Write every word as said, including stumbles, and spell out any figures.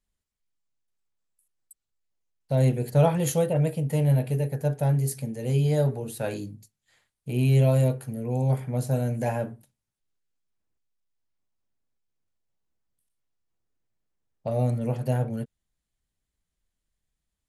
طيب اقترح لي شوية أماكن تاني. أنا كده كتبت عندي اسكندرية وبورسعيد. ايه رأيك نروح مثلا دهب؟ اه نروح دهب ون...